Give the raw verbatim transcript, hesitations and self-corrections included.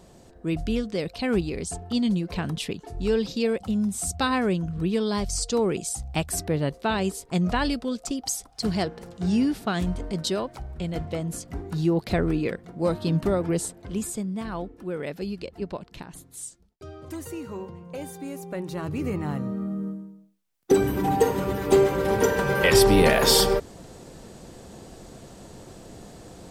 rebuild their careers in a new country. You'll hear inspiring real-life stories, expert advice, and valuable tips to help you find a job and advance your career. Work in progress. Listen now wherever you get your podcasts. ਤੁਸੀਂ ਹੋ S B S Punjabi ਦੇ ਨਾਲ। S B S